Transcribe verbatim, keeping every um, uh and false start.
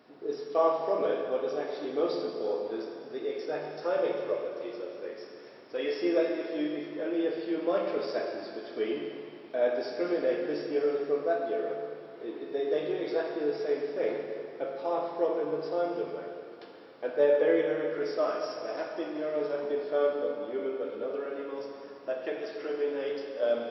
is far from it. What is actually most important is the exact timing properties of things. So you see that if you if only a few microseconds between uh, discriminate this neuron from that neuron. It, they, they do exactly the same thing, apart from in the time domain. And they're very, very precise. There have been neurons that have been found, not in human, but in other animals, that can discriminate um,